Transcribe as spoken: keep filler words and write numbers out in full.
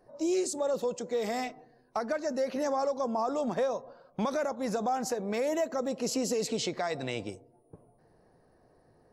तीस बरस हो चुके हैं। अगर जो देखने वालों को मालूम है मगर अपनी जबान से मैंने कभी किसी से इसकी शिकायत नहीं की।